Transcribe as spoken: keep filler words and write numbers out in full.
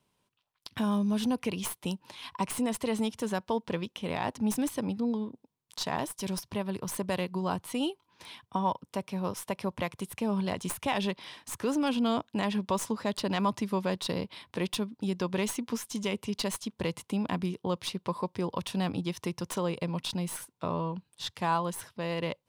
uh, možno Kristy. Ak si nás teraz niekto zapol prvýkrát, my sme sa minulú časť rozprávali o sebaregulácii, o takého, z takého praktického hľadiska a že skús možno nášho poslucháča namotivovať, že prečo je dobré si pustiť aj tie časti predtým, aby lepšie pochopil, o čo nám ide v tejto celej emočnej o, škále, sfére